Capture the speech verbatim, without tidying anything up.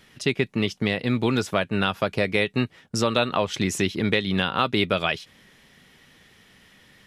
Ticket nicht mehr im bundesweiten Nahverkehr gelten, sondern ausschließlich im Berliner A B-Bereich.